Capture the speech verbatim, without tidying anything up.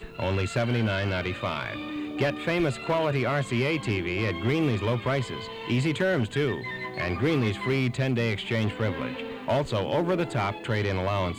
only seventy-nine ninety-five. Get famous quality R C A T V at Greenlee's low prices. Easy terms, too. And Greenlee's free ten-day exchange privilege. Also, over-the-top trade-in allowance.